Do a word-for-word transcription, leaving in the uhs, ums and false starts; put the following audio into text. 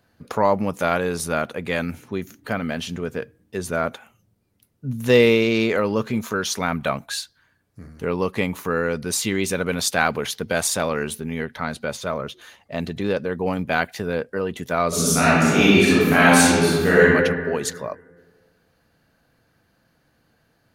problem with that is that, again, we've kind of mentioned with it, is that they are looking for slam dunks. Mm-hmm. They're looking for the series that have been established, the bestsellers, the New York Times bestsellers. And to do that, they're going back to the early two thousands, nineties, eighties, where fantasy was very much a boys' club.